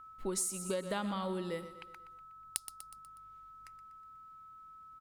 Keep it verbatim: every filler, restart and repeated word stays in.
ƒo si gbedamawo le.